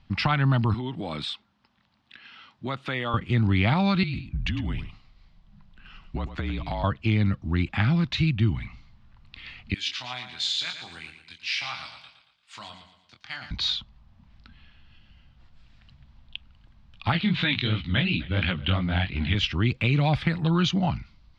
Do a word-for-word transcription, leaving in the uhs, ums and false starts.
I'm trying to remember who it was. What they are in reality doing, what they are in reality doing is trying to separate the child from the parents. I can think of many that have done that in history. Adolf Hitler is one.